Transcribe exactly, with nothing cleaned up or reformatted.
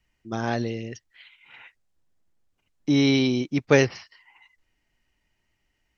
Vale. Y, y pues